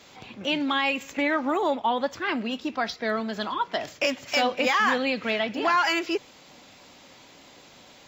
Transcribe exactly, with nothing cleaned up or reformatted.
in my spare room all the time. We keep our spare room as an office. It's, so it, it's yeah. really a great idea. Well, and if you